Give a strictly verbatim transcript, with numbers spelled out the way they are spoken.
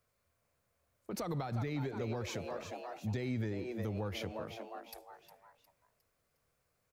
We'll talk about we'll talk David, about the, David worshiper. the worshiper. David, David the worshiper.